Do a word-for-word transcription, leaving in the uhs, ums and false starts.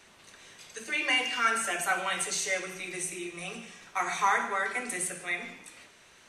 The three main concepts I wanted to share with you this evening are hard work and discipline,